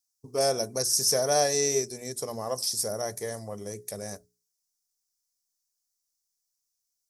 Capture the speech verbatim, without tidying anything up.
خد بالك بس سعرها ايه دنيته، انا معرفش سعرها كام ولا ايه الكلام.